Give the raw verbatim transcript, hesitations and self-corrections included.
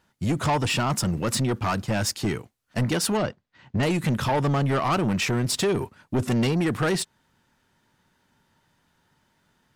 You call the shots on what's in your podcast queue. And guess what? Now you can call them on your auto insurance too with the Name Your Price